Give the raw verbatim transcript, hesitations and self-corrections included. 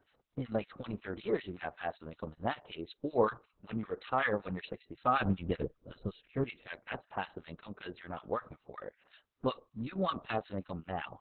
in like twenty, thirty years, you have passive income in that case. Or when you retire when you're sixty-five and you get a, a Social Security check, that's passive income because you're not working for it. But you want passive income now.